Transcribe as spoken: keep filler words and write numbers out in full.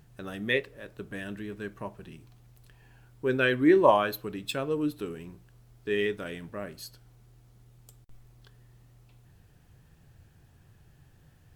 and they met at the boundary of their property. When they realized what each other was doing, there they embraced.